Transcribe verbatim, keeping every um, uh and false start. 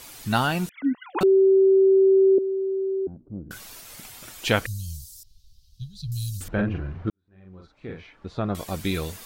nine. Chapter. There was a man of Benjamin whose name was Kish, the son of Abiel,